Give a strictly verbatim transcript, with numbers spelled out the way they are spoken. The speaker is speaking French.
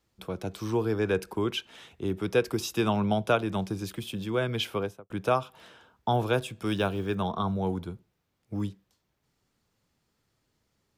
Toi, tu as toujours rêvé d'être coach et peut-être que si tu es dans le mental et dans tes excuses, tu dis « ouais, mais je ferai ça plus tard », en vrai, tu peux y arriver dans un mois ou deux. Oui.